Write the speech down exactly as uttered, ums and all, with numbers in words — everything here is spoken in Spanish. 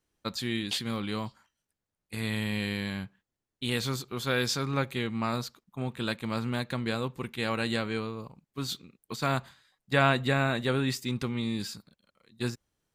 Sí, sí me dolió. Eh, y eso es, o sea, esa es la que más, como que la que más me ha cambiado porque ahora ya veo, pues, o sea, ya, ya, ya veo distinto mis, ya